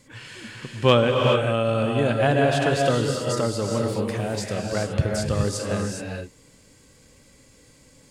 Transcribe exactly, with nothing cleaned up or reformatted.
But uh, yeah, Ad Astra stars stars a wonderful cast. Uh, Brad Pitt stars as